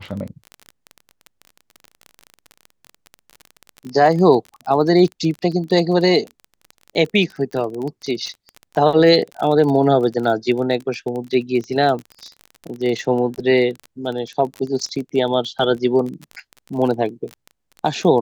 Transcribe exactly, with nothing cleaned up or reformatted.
সমস্যা নেই। যাই হোক, আমাদের এই ট্রিপটা কিন্তু একেবারে এপিক হইতে হবে, বুঝছিস? তাহলে আমাদের মনে হবে যে না, জীবনে একবার সমুদ্রে গিয়েছিলাম, যে সমুদ্রে মানে সবকিছু স্মৃতি আমার সারা জীবন মনে থাকবে। আর শোন,